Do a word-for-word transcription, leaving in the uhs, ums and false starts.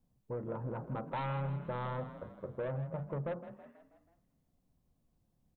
por las, las matanzas, por todas estas cosas,